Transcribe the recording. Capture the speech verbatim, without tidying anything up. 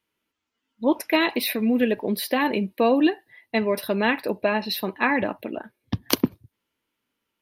Wodka is vermoedelijk ontstaan in Polen en wordt gemaakt op basis van aardappelen.